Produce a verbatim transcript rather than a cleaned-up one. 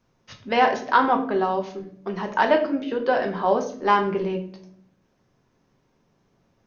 Wer ist Amok gelaufen und hat alle Computer im Haus lahmgelegt?